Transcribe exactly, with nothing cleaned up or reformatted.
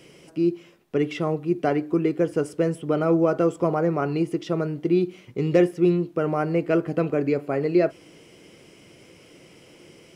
की परीक्षाओं की तारीख को लेकर सस्पेंस बना हुआ था, उसको हमारे माननीय शिक्षा मंत्री इंदर सिंह परमार ने कल ख़त्म कर दिया फाइनली। अब